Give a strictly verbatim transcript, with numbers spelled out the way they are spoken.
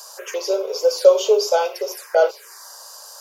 Centrism is the social scientist value.